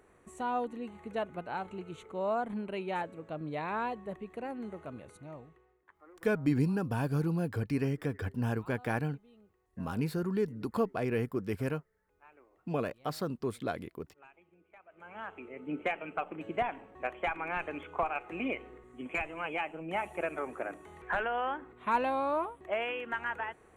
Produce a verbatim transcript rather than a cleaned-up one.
Saud ligi kejat bat art ligi score र याद रुकम याद फिक्रान रुकम यसngau का विभिन्न भागहरूमा घटिरहेका घटनाहरूका कारण मानिसहरूले दुःख पाइरहेको देखेर मलाई असन्तोष लागेको थियो। हेलो हेलो ए मंगा बात